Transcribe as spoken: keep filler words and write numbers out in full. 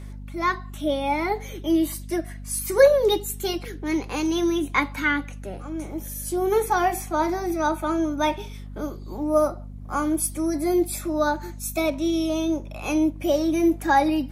Plucked tail used to swing its tail when enemies attacked it. Um, Spinosaurus fossils were found by uh, um, students who were studying in paleontology.